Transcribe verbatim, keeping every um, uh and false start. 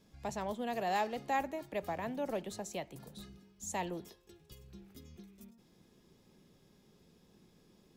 Pasamos una agradable tarde preparando rollos asiáticos. ¡Salud!